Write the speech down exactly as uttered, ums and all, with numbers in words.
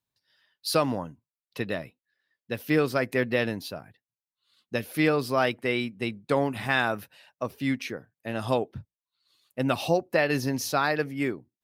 someone today that feels like they're dead inside, that feels like they they don't have a future and a hope. And the hope that is inside of you